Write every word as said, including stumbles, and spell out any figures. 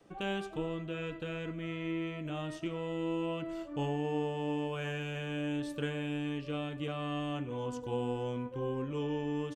con determinación, oh estrella, guíanos con tu luz,